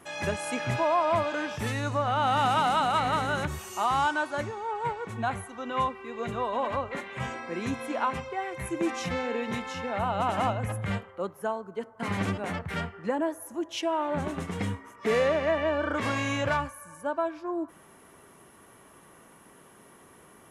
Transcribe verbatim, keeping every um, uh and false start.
до сих пор жива. Она зовет нас вновь и вновь прийти опять в вечерний час. Тот зал, где танго для нас звучало, в первый раз завожу.